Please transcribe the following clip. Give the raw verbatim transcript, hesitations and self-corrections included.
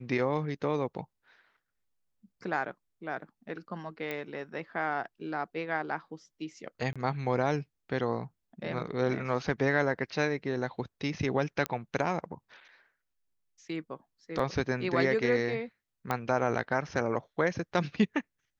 Dios y todo, po. Claro, claro. Él como que le deja la pega a la justicia. Es más moral, pero no, Em, él no eso. se pega la cacha de que la justicia igual está comprada, po. Sí, po, sí, po. Entonces Igual tendría yo creo que que mandar a la cárcel a los jueces también.